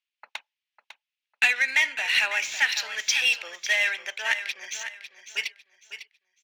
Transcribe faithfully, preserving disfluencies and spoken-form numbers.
I remember how I sat on the table there in the blackness, with, with